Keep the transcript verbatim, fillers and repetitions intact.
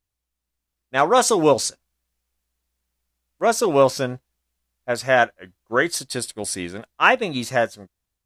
Now, Russell Wilson. Russell Wilson has had a great statistical season. I think he's had some